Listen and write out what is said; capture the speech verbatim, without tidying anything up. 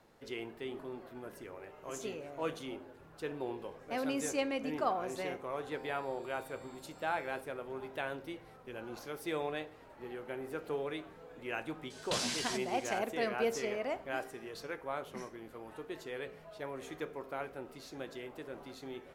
gente in continuazione. Oggi, sì. oggi c'è il mondo. È un insieme di cose. Oggi abbiamo, grazie alla pubblicità, grazie al lavoro di tanti, dell'amministrazione, degli organizzatori, di Radio Picco. Anche, Beh, grazie, certo, è un grazie, piacere. Grazie di essere qua, insomma, quindi mi fa molto piacere. Siamo riusciti a portare tantissima gente, tantissimi